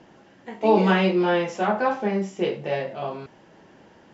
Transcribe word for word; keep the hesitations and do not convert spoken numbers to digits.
I think Oh, it my my Saraka friend said that um